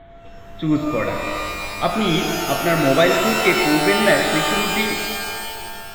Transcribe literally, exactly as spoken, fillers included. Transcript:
Choose করা। আপনি আপনার মোবাইল থেকে করবেন না সিকিউরিটি